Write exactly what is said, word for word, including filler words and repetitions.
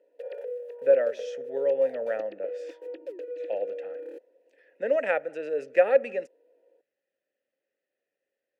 that are swirling around us all the time. And then what happens is as God begins